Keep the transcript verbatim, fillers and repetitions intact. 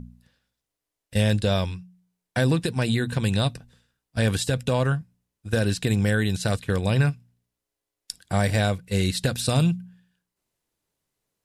And um, I looked at my year coming up. I have a stepdaughter that is getting married in South Carolina. I have a stepson